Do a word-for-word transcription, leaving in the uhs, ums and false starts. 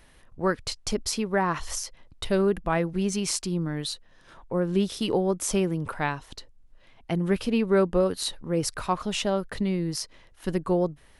worked tipsy rafts towed by wheezy steamers or leaky old sailing craft, and rickety rowboats raced cockleshell canoes for the gold